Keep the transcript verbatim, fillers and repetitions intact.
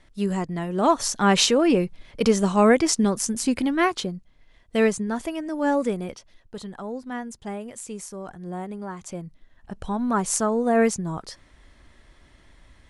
You had no loss, I assure you. It is the horridest nonsense you can imagine. There is nothing in the world in it but an old man's playing at seesaw and learning Latin. Upon my soul there is not.